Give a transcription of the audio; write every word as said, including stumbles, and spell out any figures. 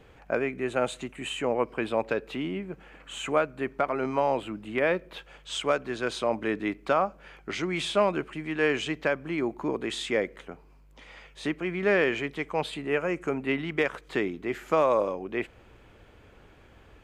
avec des institutions représentatives, soit des parlements ou diètes, soit des assemblées d'État, jouissant de privilèges établis au cours des siècles. Ces privilèges étaient considérés comme des libertés, des forts ou des